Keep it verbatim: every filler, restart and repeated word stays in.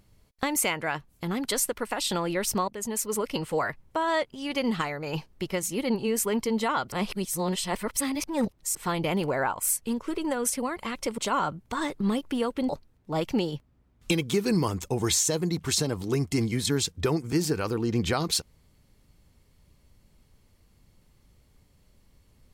I'm Sandra, and I'm just the professional your small business was looking for. But you didn't hire me, because you didn't use LinkedIn Jobs. Find anywhere else, including those who aren't active job, but might be open, like me. In a given month, over seventy percent of LinkedIn users don't visit other leading job sites.